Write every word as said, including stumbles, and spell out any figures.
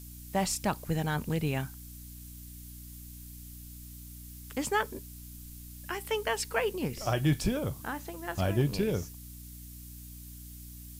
They're stuck with an Aunt Lydia. Isn't that... I think that's great news. I do too. I think that's great I do news. too.